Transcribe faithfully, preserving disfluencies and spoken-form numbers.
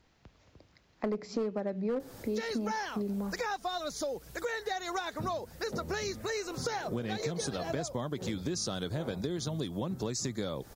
Алексей Воробьев, песни из фильма. When it comes to the best barbecue this side of heaven, there's only one place to go.